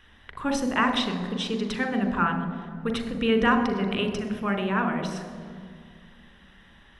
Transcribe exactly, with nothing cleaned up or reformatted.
course of action could she determine upon, which could be adopted in eight and forty hours?